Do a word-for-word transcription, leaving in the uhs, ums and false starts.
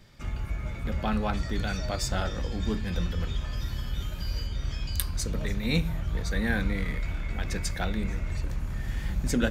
depan wantilan pasar Ubud nih teman-teman. Seperti ini, biasanya nih macet sekali nih. Di sebelah